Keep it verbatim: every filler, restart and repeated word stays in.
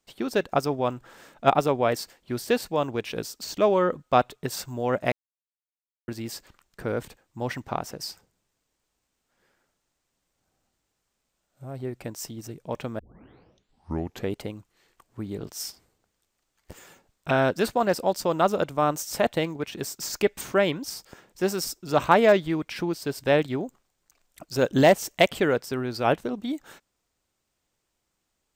use it. Other one, uh, otherwise, use this one, which is slower but is more accurate for these curved motion passes. Uh, here you can see the automatic rotating wheels. Uh, this one has also another advanced setting, which is skip frames. This is the higher you choose this value, the less accurate the result will be.